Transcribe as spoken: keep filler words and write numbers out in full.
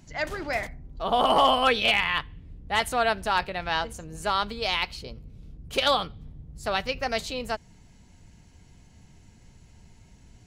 It's everywhere. Oh, yeah. That's what I'm talking about. Some zombie action. Kill him. So I think the machine's on...